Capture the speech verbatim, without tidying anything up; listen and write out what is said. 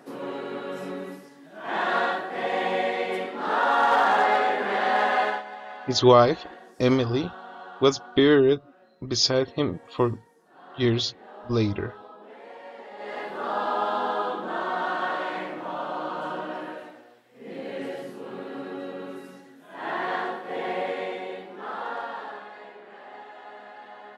His wife, Emily, was buried beside him four years later.